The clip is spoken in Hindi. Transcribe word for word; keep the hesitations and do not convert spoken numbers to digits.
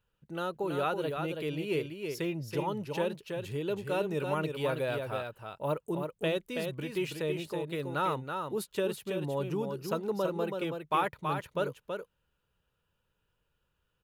घटना को याद रखने के लिए सेंट जॉन चर्च, झेलम का निर्माण किया गया था और उन पैंतीस ब्रिटिश सैनिकों के नाम उस चर्च में मौजूद संगमरमर के पाठ मंच पर